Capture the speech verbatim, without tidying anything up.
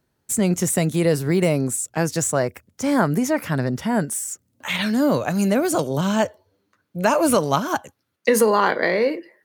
Listening to Sangeeta's readings, I was just like, damn, these are kind of intense. I don't know. I mean, there was a lot. That was a lot. It was a lot, right?